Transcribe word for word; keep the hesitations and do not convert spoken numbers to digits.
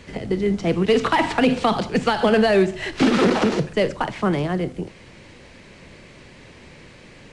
at the dinner table. But it was quite a funny fart. It was like one of those. So it was quite funny. I didn't think...